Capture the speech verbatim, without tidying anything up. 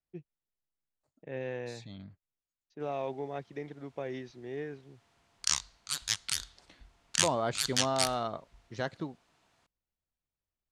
É, Sim. sei lá, alguma aqui dentro do país mesmo. Bom, eu acho que uma. Já que tu